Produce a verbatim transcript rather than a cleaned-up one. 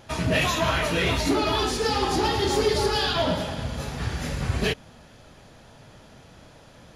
Next strike, please. Come on, still, take your seats now.